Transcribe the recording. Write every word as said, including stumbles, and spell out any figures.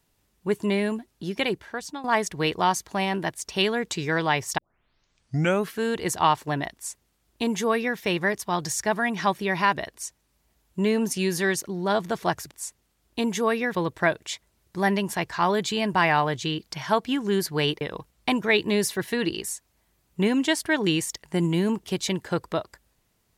With Noom, you get a personalized weight loss plan that's tailored to your lifestyle. No food is off limits. Enjoy your favorites while discovering healthier habits. Noom's users love the flexibility. Enjoy your full approach, blending psychology and biology to help you lose weight. And great news for foodies. Noom just released the Noom Kitchen Cookbook,